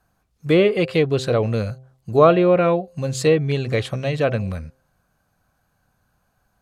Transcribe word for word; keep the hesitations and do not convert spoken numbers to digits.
बे एखे बोसोरावनो ग्वालियरआव मोनसे मिल गायसननाय जादोंमोन।